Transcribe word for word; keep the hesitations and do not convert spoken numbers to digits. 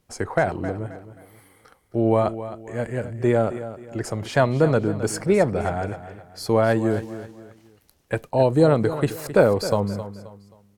sig själv. Och det jag liksom kände när du beskrev det här, så är ju ett avgörande skifte och som